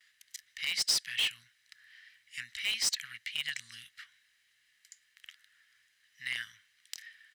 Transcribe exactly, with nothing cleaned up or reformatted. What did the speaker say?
paste special, and paste a repeated loop. Now,